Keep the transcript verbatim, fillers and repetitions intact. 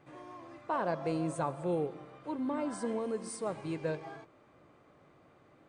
Parabéns, avô, por mais um ano de sua vida.